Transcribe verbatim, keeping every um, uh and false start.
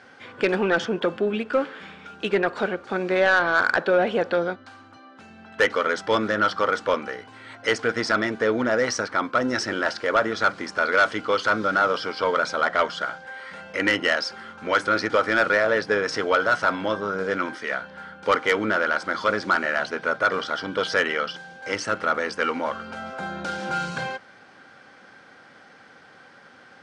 que no es un asunto público y que nos corresponde a, a todas y a todos. Te corresponde, nos corresponde. Es precisamente una de esas campañas en las que varios artistas gráficos han donado sus obras a la causa. En ellas muestran situaciones reales de desigualdad a modo de denuncia, porque una de las mejores maneras de tratar los asuntos serios es a través del humor.